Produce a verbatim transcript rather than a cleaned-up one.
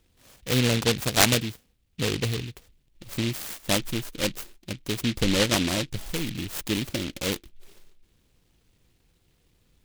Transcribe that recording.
af en eller anden grund, så rammer de noget ubehageligt. Jeg synes faktisk, at, at det sådan på en måde var meget behageligt skildring af,